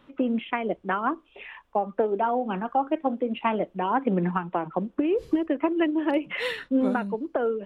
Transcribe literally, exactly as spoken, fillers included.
tin sai lệch đó. Còn từ đâu mà nó có cái thông tin sai lệch đó thì mình hoàn toàn không biết nữa, từ Khánh Linh ơi. Vâng. Mà cũng từ